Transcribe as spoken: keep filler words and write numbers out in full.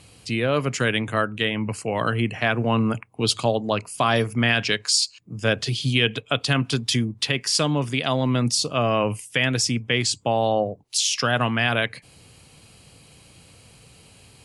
idea of a trading card game before. He'd had one that was called like Five Magics that he had attempted to take some of the elements of fantasy baseball Strat-O-Matic